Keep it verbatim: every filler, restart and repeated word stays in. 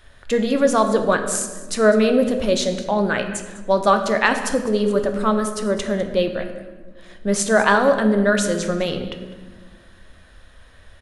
Doctor D resolved at once to remain with the patient all night, while Doctor F took leave with a promise to return at daybreak. Mister L and the nurses remained.